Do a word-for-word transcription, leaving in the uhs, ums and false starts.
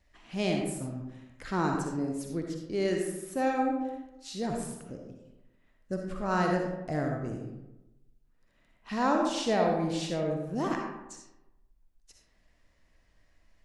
handsome countenance which is so justly the pride of Araby. How shall we show that?